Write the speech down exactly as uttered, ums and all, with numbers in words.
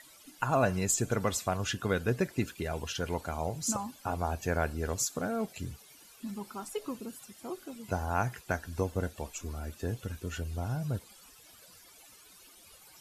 Ale nie ste trebárs fanúšikovia detektívky alebo Sherlocka Holmesa no. a máte radi rozprávky. Nebo klasiku proste celkovo. Tak, tak dobre počúvajte, pretože máme